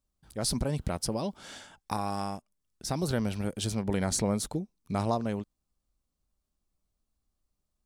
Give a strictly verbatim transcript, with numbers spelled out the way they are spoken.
Ja som pre nich pracoval a samozrejme, že sme boli na Slovensku, na hlavnej ulici.